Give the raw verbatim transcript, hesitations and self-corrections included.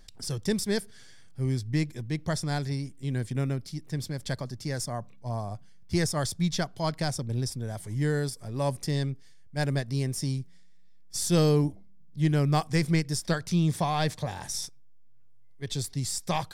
So Tim Smith, who is big, a big personality. You know, if you don't know T- Tim Smith, check out the T S R uh, T S R Speed Shop podcast. I've been listening to that for years. I love Tim. Met him at D N C. So, you know, not they've made this thirteen five class, which is the stock